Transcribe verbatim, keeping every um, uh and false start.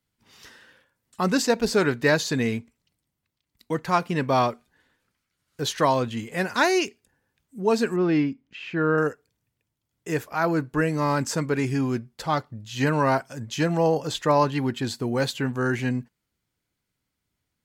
On this episode of Destiny, we're talking about astrology, and I wasn't really sure if I would bring on somebody who would talk general general astrology, which is the Western version,